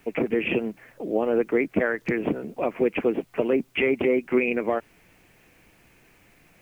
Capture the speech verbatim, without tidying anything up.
tradition, one of the great characters of which was the late J J Green of our